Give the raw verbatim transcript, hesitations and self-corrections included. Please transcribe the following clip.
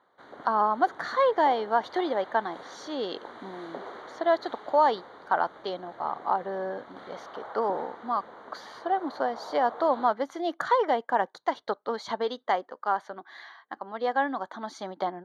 ああ、まず海外は一人では行かないし、うん、それはちょっと怖いからっていうのがあるんですけど、まあ、それもそうやし、あと、まあ、別に海外から来た人と喋りたいとか、その、なんか盛り上がるのが楽しいみたいな